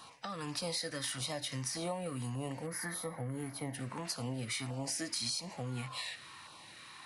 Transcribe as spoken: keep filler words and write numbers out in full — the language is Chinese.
奥能建设的属下全资拥有营运公司是红叶建筑工程有限公司及新红叶。